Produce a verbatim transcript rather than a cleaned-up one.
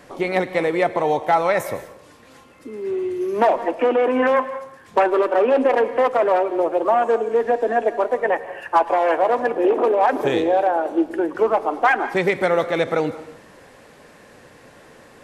¿Quién es el que le había provocado eso? No, es que el herido, cuando lo traían de Reitoca, los, los hermanos de la iglesia tenían, recuerden que le atravesaron el vehículo antes sí. de llegar a, incluso a Santana. Sí, sí, pero lo que le pregunté...